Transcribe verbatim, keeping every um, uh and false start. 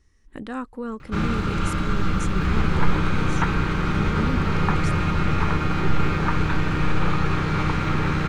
A dark well can only be discovered in some areas.